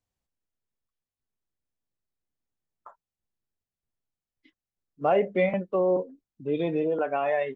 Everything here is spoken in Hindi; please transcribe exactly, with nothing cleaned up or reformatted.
भाई पेड़ तो धीरे धीरे लगाया ही